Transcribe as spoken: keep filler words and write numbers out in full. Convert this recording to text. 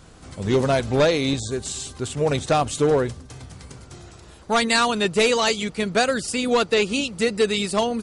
On the Overnight Blaze, it's this morning's top story. Right now in the daylight, you can better see what the heat did to these homes.